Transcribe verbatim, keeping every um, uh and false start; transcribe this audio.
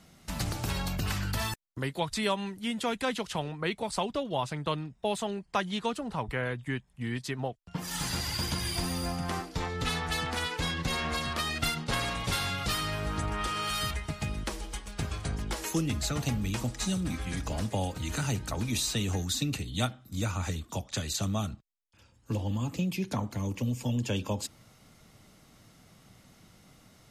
美國之音現在繼續從美國首都華盛頓播送第二個鐘頭嘅粵語節目。歡迎收聽美國之音粵語廣播，而家係九月四號星期一，以下係國際新聞。羅馬天主教教宗方濟各